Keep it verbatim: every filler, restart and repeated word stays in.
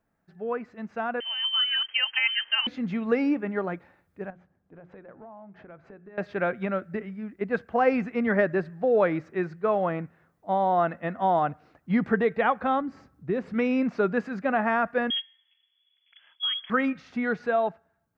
voice inside of you. You leave and you're like, did I did I say that wrong? Should I have said this? Should I, you know, you, it just plays in your head. This voice is going on and on. You predict outcomes. This means, so this is going to happen. Preach to yourself